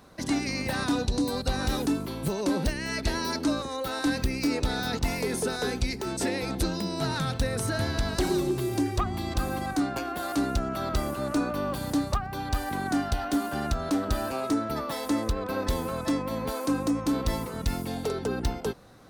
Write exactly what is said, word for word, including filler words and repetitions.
De algodão, vou regar com lágrimas de sangue sem tua atenção.